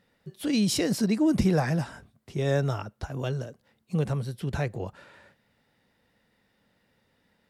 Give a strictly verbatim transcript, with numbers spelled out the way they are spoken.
最现实的一个问题来了，天哪，台湾人，因为他们是住泰国，